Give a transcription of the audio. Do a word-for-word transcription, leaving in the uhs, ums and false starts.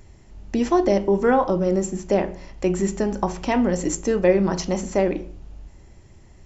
Before that overall awareness is there, the existence of cameras is still very much necessary.